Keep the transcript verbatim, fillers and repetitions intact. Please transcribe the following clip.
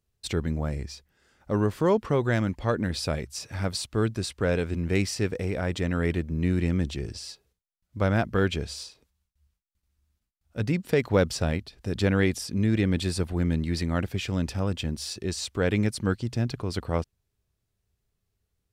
disturbing ways. A referral program and partner sites have spurred the spread of invasive A I-generated nude images. By Matt Burgess. A deepfake website that generates nude images of women using artificial intelligence is spreading its murky tentacles across